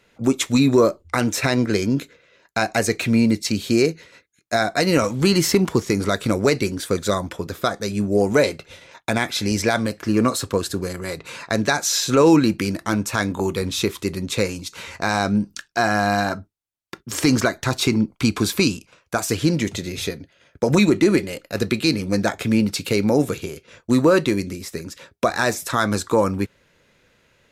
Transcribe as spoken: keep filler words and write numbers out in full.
which we were untangling uh, as a community here. Uh, and, you know, really simple things like, you know, weddings, for example, the fact that you wore red. And actually, Islamically, you're not supposed to wear red. And that's slowly been untangled and shifted and changed. Um, uh, things like touching people's feet, that's a Hindu tradition. But we were doing it at the beginning when that community came over here. We were doing these things. But as time has gone, we